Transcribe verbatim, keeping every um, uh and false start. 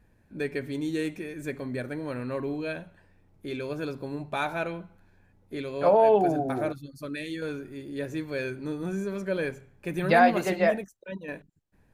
De que Finn y Jake se convierten como en una oruga y luego se los come un pájaro y luego oh. pues el pájaro son, son ellos y, y así pues, no, no sé si sabes cuál es, que tiene una ya, animación ya, ya. bien extraña.